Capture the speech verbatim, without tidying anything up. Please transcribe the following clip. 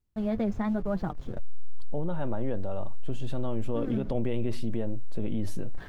也得三个多小时。哦，那还蛮远的了，就是相当于说一个东边、嗯、一个西边这个意思。